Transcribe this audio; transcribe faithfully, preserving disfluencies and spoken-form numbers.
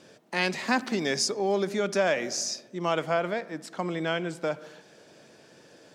and happiness all of your days. You might have heard of it. It's commonly known as the